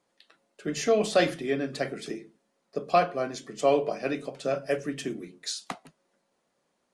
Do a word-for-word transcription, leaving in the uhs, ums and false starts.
To ensure safety and integrity, the pipeline is patrolled by helicopter every two weeks.